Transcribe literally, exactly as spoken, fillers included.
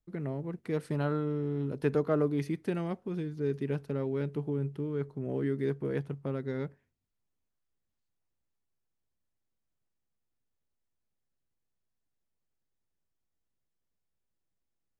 Creo que no, porque al final te toca lo que hiciste nomás, pues si te tiraste a la wea en tu juventud, es como obvio que después vaya a estar para la cagada.